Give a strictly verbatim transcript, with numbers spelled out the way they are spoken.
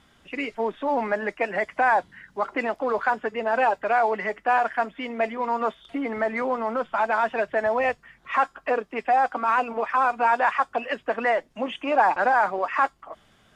تشريف وسوم الهكتار، وقت اللي نقولوا خمسة دينارات راهو الهكتار خمسين مليون ونص، ستين مليون ونص على عشر سنوات، حق ارتفاق مع المحافظة على حق الاستغلال. مشكلة راهو حق